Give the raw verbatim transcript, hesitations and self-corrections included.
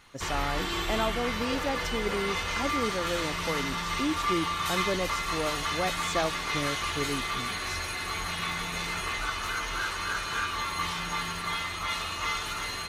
massage. And although these activities I believe are really important, each week I'm going to explore what self-care truly means.